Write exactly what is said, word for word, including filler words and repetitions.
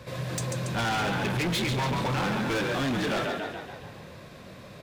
Uh, Da Vinci one point oh, but I ended up